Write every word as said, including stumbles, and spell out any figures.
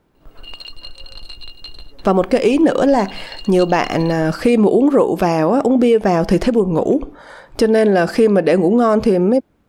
Và một cái ý nữa là nhiều bạn khi mà uống rượu vào, uống bia vào thì thấy buồn ngủ. Cho nên là khi mà để ngủ ngon thì mấy